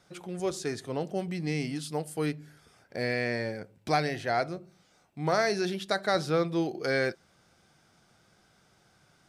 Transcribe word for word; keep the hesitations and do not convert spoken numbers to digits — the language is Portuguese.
com vocês, que eu não combinei isso, não foi é, planejado, mas a gente tá casando... É,